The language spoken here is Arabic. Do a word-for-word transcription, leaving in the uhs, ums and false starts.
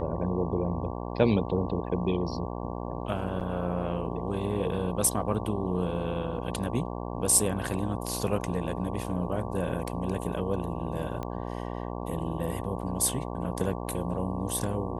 اغاني برضه جامده. كمل، طب انت بتحب ايه بالظبط؟ آه وبسمع برضو آه أجنبي. بس يعني خلينا نتطرق للأجنبي فيما بعد. أكمل لك الأول ال- الهيب هوب المصري. أنا قلت لك مروان موسى